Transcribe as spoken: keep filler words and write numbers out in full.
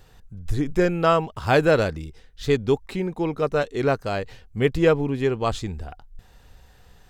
ধৃতের নাম হায়দার আলী। সে দক্ষিণ কলকাতা এলাকায় মেটিয়াবুরুজের বাসিন্দা